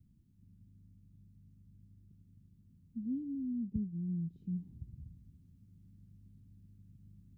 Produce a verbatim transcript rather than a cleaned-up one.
демоны да винчи.